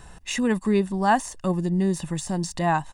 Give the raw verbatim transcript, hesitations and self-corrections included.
she would have grieved less over the news of her son's death.